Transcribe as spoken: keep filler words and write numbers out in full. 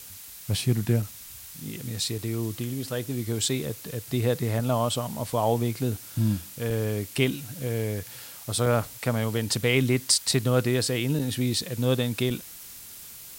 Hvad siger du der? Jamen, jeg siger, det er jo delvist rigtigt. Vi kan jo se, at, at det her, det handler også om at få afviklet mm. øh, gæld. Øh, og så kan man jo vende tilbage lidt til noget af det, jeg sagde indledningsvis, at noget af den gæld